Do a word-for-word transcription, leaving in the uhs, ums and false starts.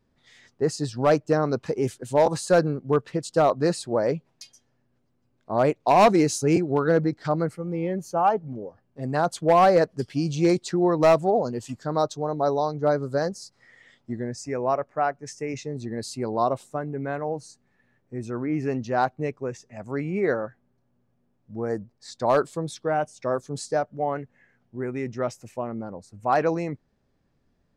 This is right down the, if, if all of a sudden we're pitched out this way, all right, obviously we're going to be coming from the inside more. And that's why at the P G A Tour level, and if you come out to one of my long drive events, you're going to see a lot of practice stations. You're going to see a lot of fundamentals. There's a reason Jack Nicklaus every year would start from scratch, start from step one, really address the fundamentals. Vitally important.